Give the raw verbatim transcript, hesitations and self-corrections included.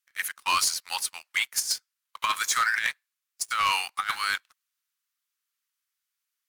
if it closes multiple weeks above the two hundred day. So I would